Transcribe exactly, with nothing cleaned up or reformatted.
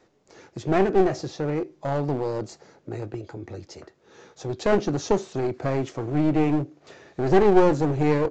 This may not be necessary, all the words may have been completed. So return to the S U S three page for reading. If there's any words on here